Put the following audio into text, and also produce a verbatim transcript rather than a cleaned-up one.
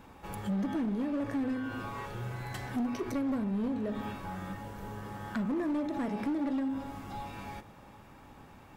എന്ത് ഭംഗിയാ അവളെ കാണാൻ. എനിക്ക് ഇത്രയും ഭംഗിയില്ല. അവൻ നന്നായിട്ട് വരയ്ക്കുന്നുണ്ടല്ലോ.